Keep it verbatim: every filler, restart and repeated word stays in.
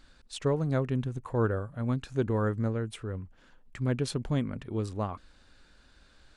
Strolling out into the corridor, I went to the door of Millard's room. To my disappointment, it was locked.